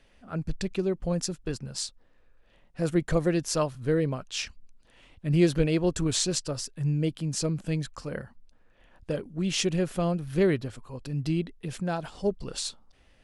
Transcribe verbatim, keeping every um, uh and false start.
on particular points of business, has recovered itself very much, and he has been able to assist us in making some things clear that we should have found very difficult, indeed, if not hopeless,